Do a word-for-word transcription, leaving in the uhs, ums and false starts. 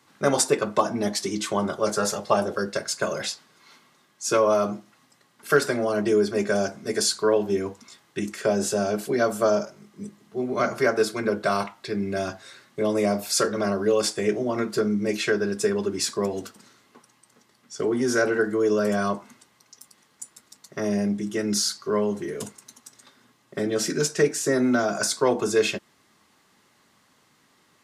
Then we'll stick a button next to each one that lets us apply the vertex colors. So um, first thing we want to do is make a make a scroll view, because uh, if we have uh, if we have this window docked and uh, we only have a certain amount of real estate, we'll want to make sure that it's able to be scrolled. So we'll use Editor G U I Layout and begin scroll view. And you'll see this takes in uh, a scroll position.